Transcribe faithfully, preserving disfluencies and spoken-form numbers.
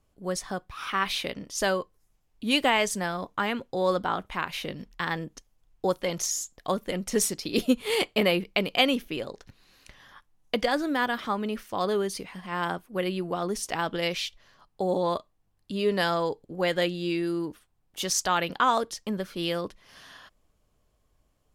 was her passion. So you guys know I am all about passion and authentic- authenticity in a in any field. It doesn't matter how many followers you have, whether you're well established or, you know, whether you just starting out in the field.